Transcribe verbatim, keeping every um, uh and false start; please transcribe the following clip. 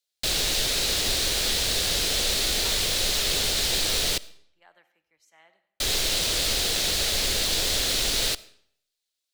The other figure said,